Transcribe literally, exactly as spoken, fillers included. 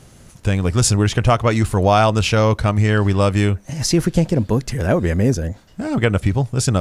thing. Like, listen, we're just going to talk about you for a while on the show. Come here. We love you. Hey, see if we can't get him booked here. That would be amazing. Yeah, we've got enough people. Listen,